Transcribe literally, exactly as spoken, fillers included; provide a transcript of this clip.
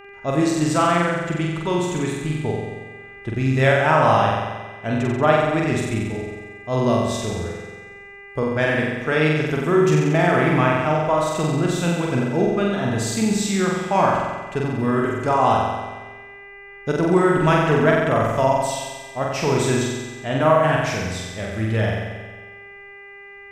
of his desire to be close to his people, to be their ally, and to write with his people a love story. Pope Benedict prayed that the Virgin Mary might help us to listen with an open and a sincere heart to the Word of God, that the Word might direct our thoughts, our choices, and our actions every day.